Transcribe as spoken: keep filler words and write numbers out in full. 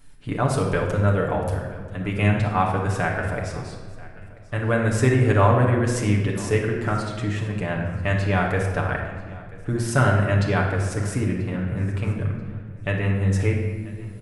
He also built another altar, and began to offer the sacrifices. And when the city had already received its sacred constitution again, Antiochus died, whose son Antiochus succeeded him in the kingdom, and in his hate